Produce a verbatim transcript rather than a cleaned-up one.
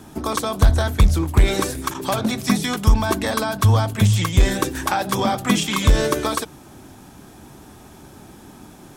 Cause of that I feel too crazy. All the things you do, my girl, I do appreciate. I do appreciate. Cause